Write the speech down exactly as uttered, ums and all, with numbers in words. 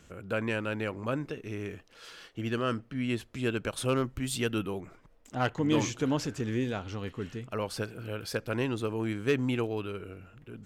d'année en année augmente et évidemment plus, plus il y a de personnes, plus il y a de dons. À combien Donc, justement s'est élevé l'argent récolté ? Alors cette, cette année nous avons eu vingt mille euros de, de,